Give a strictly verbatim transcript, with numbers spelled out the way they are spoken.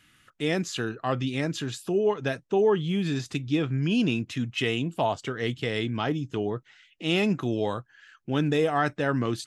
answer are the answers Thor that Thor uses to give meaning to Jane Foster, aka Mighty Thor, and Gorr when they are at their most